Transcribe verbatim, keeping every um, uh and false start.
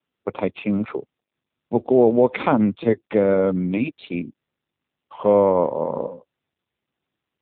不太清楚。不过我看这个媒体和